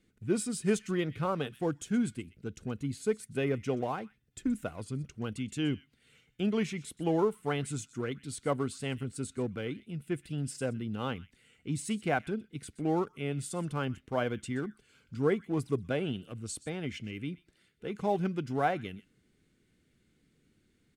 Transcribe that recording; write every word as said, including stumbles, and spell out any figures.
This is History and Comment for Tuesday, the twenty-sixth day of July, two thousand twenty-two. English explorer Francis Drake discovers San Francisco Bay in fifteen seventy-nine. A sea captain, explorer, and sometimes privateer, Drake was the bane of the Spanish Navy. They called him the Dragon.